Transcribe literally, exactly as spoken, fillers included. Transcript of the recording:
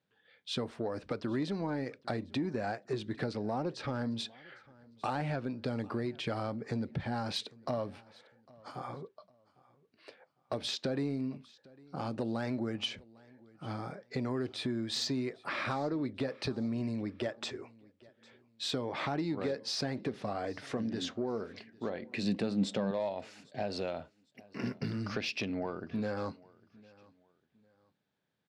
so forth. But the reason why I do that is because a lot of times I haven't done a great job in the past of uh, of studying uh, the language uh, in order to see how do we get to the meaning we get to. So how do you right. get sanctified from this word? Right, because it doesn't start off as a Christian word. No.